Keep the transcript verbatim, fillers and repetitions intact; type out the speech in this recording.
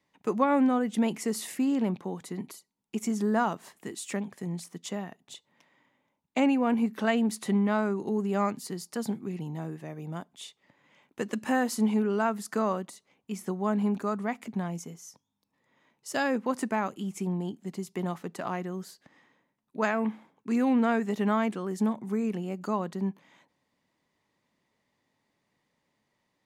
But while knowledge makes us feel important, it is love that strengthens the church. Anyone who claims to know all the answers doesn't really know very much. But the person who loves God is the one whom God recognises. So, what about eating meat that has been offered to idols? Well, we all know that an idol is not really a god, and